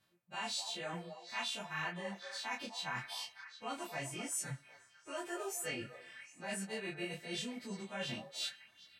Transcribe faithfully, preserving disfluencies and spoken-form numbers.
Bastião, cachorrada, tchac-tchac. Planta faz isso? Planta eu não sei, mas o B B B fez de um tudo com a gente.